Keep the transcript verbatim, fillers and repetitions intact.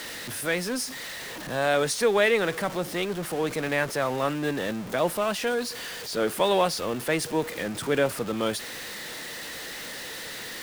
Faces. Uh, we're still waiting on a couple of things before we can announce our London and Belfast shows, so follow us on Facebook and Twitter for the most